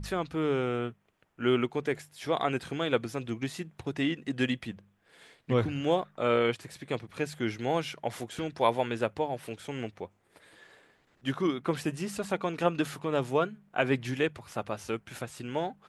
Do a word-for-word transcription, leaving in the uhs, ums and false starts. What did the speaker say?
fait un peu euh, le, le contexte. Tu vois, un être humain, il a besoin de glucides, protéines et de lipides. Du Ouais. coup, moi, euh, je t'explique à peu près ce que je mange en fonction, pour avoir mes apports en fonction de mon poids. Du coup, comme je t'ai dit, cent cinquante grammes de flocons d'avoine avec du lait pour que ça passe euh, plus facilement.